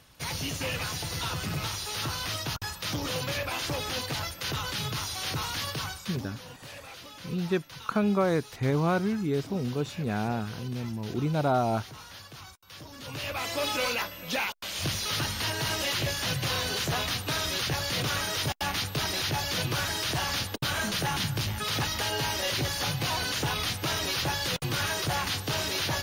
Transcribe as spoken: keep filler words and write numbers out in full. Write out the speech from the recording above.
Así será. Tú no me vas a sofocar. 이제 북한과의 대화를 위해서 온 것이냐, 아니면 뭐 우리나라